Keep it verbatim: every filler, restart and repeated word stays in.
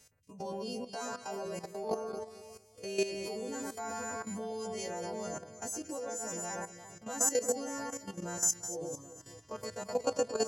bonita, a lo mejor eh, con una faja moderadora. Así podrás andar más segura y más cómoda, porque tampoco te puedes